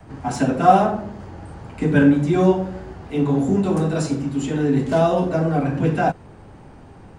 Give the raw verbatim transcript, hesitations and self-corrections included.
acertada que permitió, en conjunto con otras instituciones del Estado, dar una respuesta